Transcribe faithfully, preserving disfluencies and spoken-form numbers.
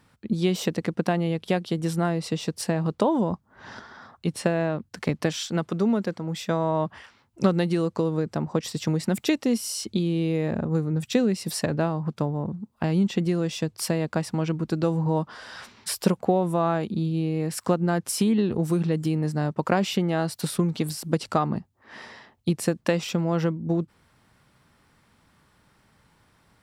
Є ще таке питання, як, як я дізнаюся, що це готово. І це таке теж на подумати, тому що одне діло, коли ви там хочете чомусь навчитись, і ви навчились, і все, да, готово. А інше діло, що це якась може бути довгострокова і складна ціль у вигляді, не знаю, покращення стосунків з батьками. І це те, що може бути